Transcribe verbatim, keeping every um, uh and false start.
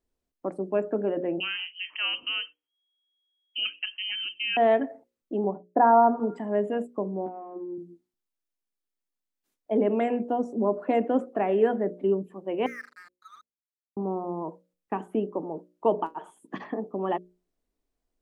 Por supuesto que lo tenía que hacer, y mostraba muchas veces como elementos u objetos traídos de triunfos de guerra, como casi como copas, como la